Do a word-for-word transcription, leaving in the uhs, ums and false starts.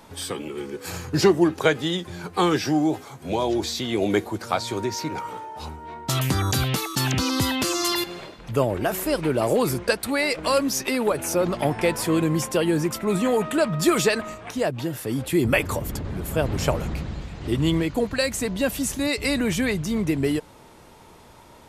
Je vous le prédis, un jour, moi aussi, on m'écoutera sur des cylindres. Dans l'affaire de la rose tatouée, Holmes et Watson enquêtent sur une mystérieuse explosion au club Diogène qui a bien failli tuer Mycroft, le frère de Sherlock. L'énigme est complexe et bien ficelée et le jeu est digne des meilleurs.